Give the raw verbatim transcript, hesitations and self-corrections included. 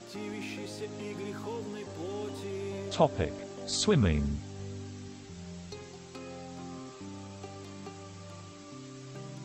Topic: Swimming.